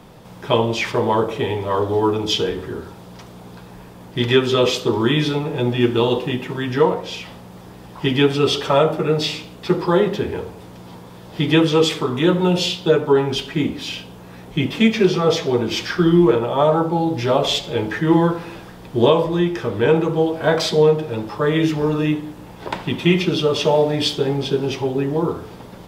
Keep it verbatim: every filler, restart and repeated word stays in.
comes from our King, our Lord and Savior. He gives us the reason and the ability to rejoice. He gives us confidence to pray to him. He gives us forgiveness that brings peace. He teaches us what is true and honorable, just and pure, lovely, commendable, excellent, and praiseworthy. He teaches us all these things in his holy word.